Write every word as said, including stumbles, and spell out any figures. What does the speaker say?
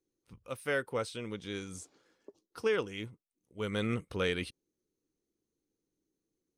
a fair question, which is clearly women played a